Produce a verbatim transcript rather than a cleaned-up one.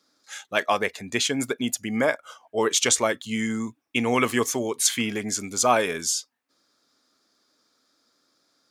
Like, are there conditions that need to be met? Or it's just like you, in all of your thoughts, feelings, and desires,